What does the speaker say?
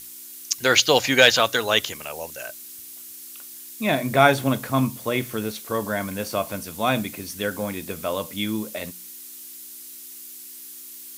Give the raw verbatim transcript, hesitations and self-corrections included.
there are still a few guys out there like him, and I love that. Yeah, and guys want to come play for this program and this offensive line because they're going to develop you and